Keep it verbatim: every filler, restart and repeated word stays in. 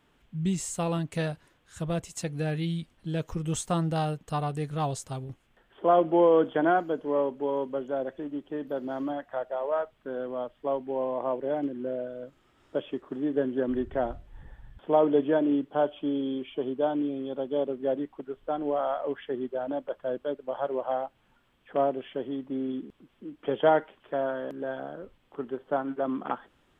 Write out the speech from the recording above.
بیست ساڵان کە خەباتی چەکداری لە کوردستاندا تا ڕادێک ڕاوەستا بوو. سڵاو بۆ جەنابەت و بۆ بەشدارەکەی دیکەی بەرنامە کاکاوات و سڵاو بۆ هاوڕێیان لە بەشی کوردی دەنجی ئەمریکا. سڵاو لە گیانی پاچی شەهیدانی ڕێگای ڕزگاری کوردستان و ئەو شەهیدانە بە تایبەت بە هەروەها چوار شەهیدی پێشاک کە لە کوردستان لەم